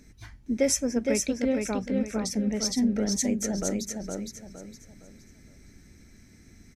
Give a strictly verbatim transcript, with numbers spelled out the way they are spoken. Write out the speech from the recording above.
This was a particular problem for some western Burnside suburbs.